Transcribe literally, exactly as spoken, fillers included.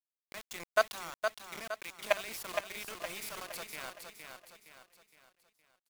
ਮੈਂ ਚਿੰਤਤ ਹਾਂ ਕਿ ਮੈਂ ਪ੍ਰੀਖਿਆ ਲਈ ਸਮੱਗਰੀ ਨੂੰ ਨਹੀਂ ਸਮਝ ਸਕਿਆ।